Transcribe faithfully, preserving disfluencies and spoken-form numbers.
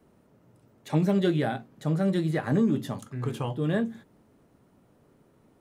정상적이야 정상적이지 않은 요청 음. 그렇죠. 또는